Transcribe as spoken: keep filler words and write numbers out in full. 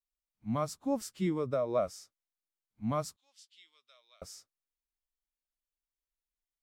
Московский водолаз. Московский водолаз.